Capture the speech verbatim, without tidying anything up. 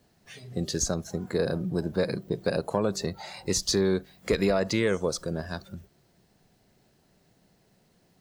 into something um, with a better, bit better quality, is to get the idea of what's going to happen.